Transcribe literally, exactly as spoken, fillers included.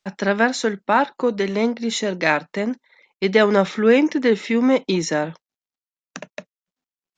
Attraversa il parco dell'Englischer Garten ed è un affluente del fiume Isar.